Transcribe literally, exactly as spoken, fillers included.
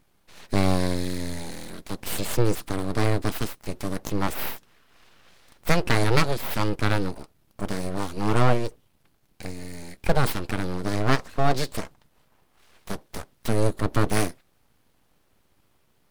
えー、私、清水からお題を出させていただきます。前回山口さんからのお題は呪い、えー、工藤さんからのお題はほうじ茶だったということで、